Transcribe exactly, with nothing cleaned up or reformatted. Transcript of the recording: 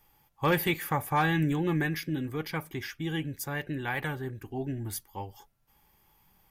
Häufig verfallen junge Menschen in wirtschaftlich schwierigen Zeiten leider dem Drogenmissbrauch.